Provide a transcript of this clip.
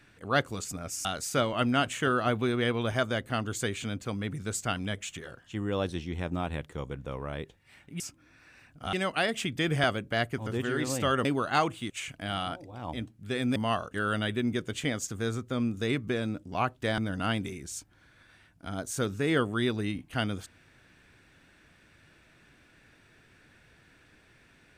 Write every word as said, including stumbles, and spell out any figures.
recklessness. Uh, so I'm not sure I will be able to have that conversation until maybe this time next year. She realizes you have not had COVID, though, right? Yes. Uh, you know, I actually did have it back at oh, the very really? start of. They were out huge uh, oh, wow. in, the, in the March, and I didn't get the chance to visit them. They've been locked down in their nineties, uh, so they are really kind of.